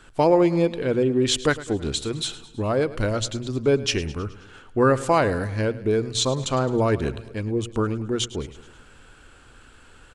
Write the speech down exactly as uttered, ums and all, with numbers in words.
Following it at a respectful distance, Raya passed into the bedchamber, where a fire had been some time lighted and was burning briskly.